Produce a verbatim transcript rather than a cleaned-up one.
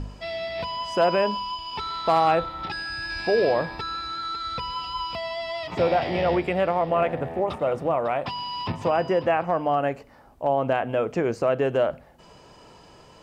seven, five, four. So that, you know, we can hit a harmonic at the fourth fret as well, right? So I did that harmonic on that note too. So I did the